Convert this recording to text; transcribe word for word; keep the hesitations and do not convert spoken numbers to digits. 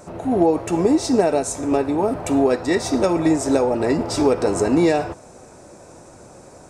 Mkuu wa utumishi na rasilimali watu wa Jeshi la Ulinzi la Wananchi wa Tanzania